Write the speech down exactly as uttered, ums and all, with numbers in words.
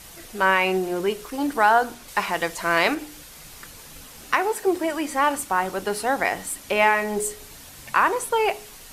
my newly cleaned rug ahead of time, I was completely satisfied with the service. And honestly,